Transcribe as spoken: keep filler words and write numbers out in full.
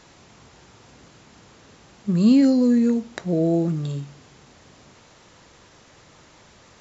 милую пони